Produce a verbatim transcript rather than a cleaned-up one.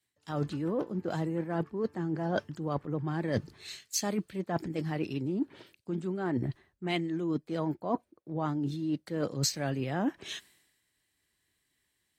Audio untuk hari Rabu tanggal dua puluh Maret. Sari berita penting hari ini, kunjungan Menlu Tiongkok Wang Yi ke Australia.